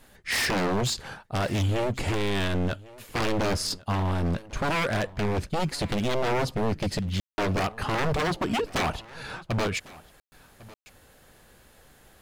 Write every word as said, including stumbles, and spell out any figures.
shows. Uh, you can find us on Twitter at Beer with Geeks. You can email us, beer with geeks at gmail dot com. Tell us what you thought about